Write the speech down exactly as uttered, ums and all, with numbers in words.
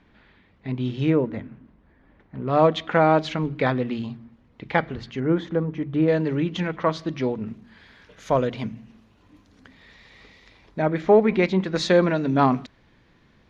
And he healed them. And large crowds from Galilee, Decapolis, Jerusalem, Judea, and the region across the Jordan followed him. Now, before we get into the Sermon on the Mount,